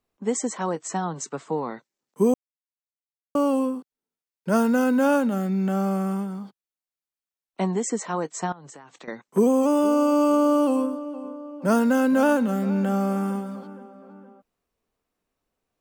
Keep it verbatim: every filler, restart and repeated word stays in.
This is how it sounds before. Ooh, ooh, na na na na na. And this is how it sounds after. Ooh, na na na na na.